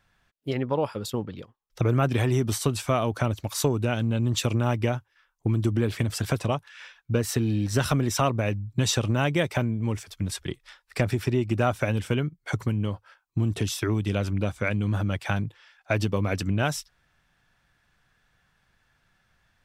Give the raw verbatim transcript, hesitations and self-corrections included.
يعني بروحها بس مو باليوم. طبعا ما أدري هل هي بالصدفة أو كانت مقصودة أن ننشر ناقة ومن دوبليل في نفس الفترة، بس الزخم اللي صار بعد نشر ناقة كان ملفت بالنسبة لي. كان في فريق يدافع عن الفيلم بحكم أنه منتج سعودي لازم ندافع عنه مهما كان عجب أو ما عجب الناس.